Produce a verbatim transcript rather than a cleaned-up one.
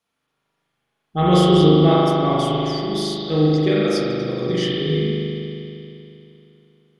Amasuz n Matt neɣ s ufus, awid kan ad tbeddleḍ leqdic-nni.